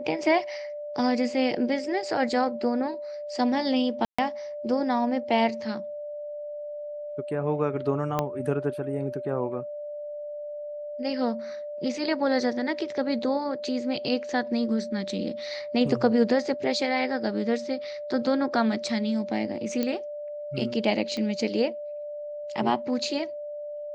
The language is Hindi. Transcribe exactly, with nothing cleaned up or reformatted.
सेंटेंस है अ, जैसे बिजनेस और जॉब दोनों संभल नहीं पाया, दो नाव में पैर था। तो क्या होगा अगर दोनों नाव इधर उधर चली जाएंगी तो क्या होगा? देखो, इसीलिए बोला जाता है ना कि कभी दो चीज में एक साथ नहीं घुसना चाहिए, नहीं तो हम्म कभी उधर से प्रेशर आएगा कभी उधर से, तो दोनों काम अच्छा नहीं हो पाएगा। इसीलिए एक हम्म ही डायरेक्शन में चलिए। अब ठीक। आप पूछिए।